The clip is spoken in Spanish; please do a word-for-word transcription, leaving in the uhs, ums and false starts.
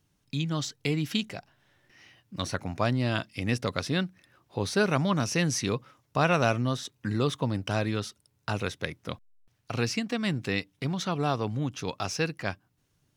y nos edifica. Nos acompaña en esta ocasión José Ramón Asensio para darnos los comentarios al respecto. Recientemente hemos hablado mucho acerca